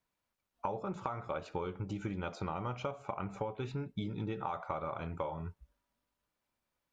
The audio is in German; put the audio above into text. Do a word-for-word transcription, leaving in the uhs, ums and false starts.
Auch in Frankreich wollten die für die Nationalmannschaft Verantwortlichen ihn in den A-Kader einbauen.